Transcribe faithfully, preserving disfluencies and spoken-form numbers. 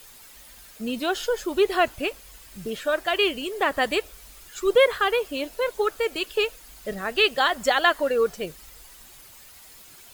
নিজস্ব সুবিধার্থে বেসরকারি ঋণদাতাদের সুদের হারে হেরফের করতে দেখে রাগে গা জ্বালা করে ওঠে।